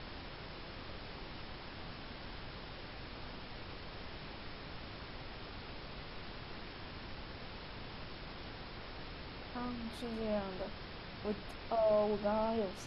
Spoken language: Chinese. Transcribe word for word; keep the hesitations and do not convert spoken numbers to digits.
啊，是这样的，我呃，我刚刚有